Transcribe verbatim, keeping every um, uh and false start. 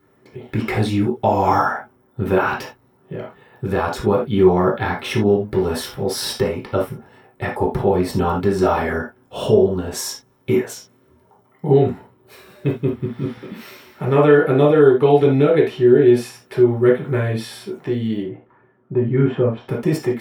Because you are that. Yeah. That's what your actual blissful state of equipoise, non-desire, wholeness is. Boom. another another golden nugget here is to recognize the the use of statistics